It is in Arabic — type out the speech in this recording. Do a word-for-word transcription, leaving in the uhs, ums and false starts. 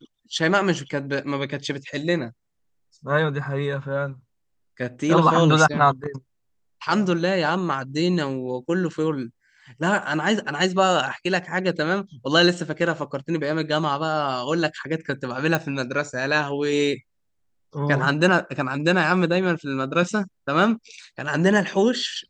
شيماء مش كانت ب... ما كانتش بتحلنا. ايوه دي حقيقة فعلا. كانت تقيلة يلا الحمد لله خالص احنا يعني. عدينا. الحمد لله يا عم عدينا وكله فل. لا انا عايز انا عايز بقى احكي لك حاجه تمام والله لسه فاكرها فكرتني بايام الجامعه بقى اقول لك حاجات كنت بعملها في المدرسه يا لهوي. كان اوه. عندنا كان عندنا يا عم دايما في المدرسه تمام. كان عندنا الحوش